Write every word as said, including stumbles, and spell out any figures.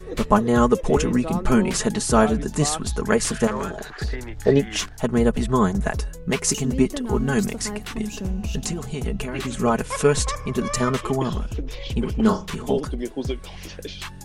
But by now the Puerto Rican ponies had decided that this was the race of their lives, and each had made up his mind that Mexican bit or no Mexican bit, until he had carried his rider first into the town of Coamo, he would not be halted.